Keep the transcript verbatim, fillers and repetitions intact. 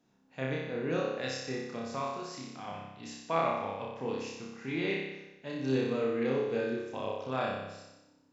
Having a real estate consultancy arm is part of our approach to create and deliver real value for our clients.